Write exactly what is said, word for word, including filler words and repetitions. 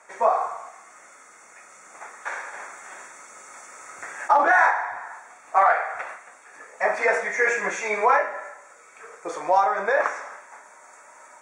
Fuck. I'm back! Alright. M T S Nutrition Machine Way. Put some water in this.